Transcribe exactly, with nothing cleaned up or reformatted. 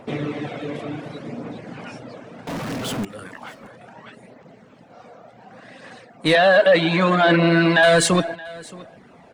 بسم الله الرحمن الرحيم. يا أيها الناس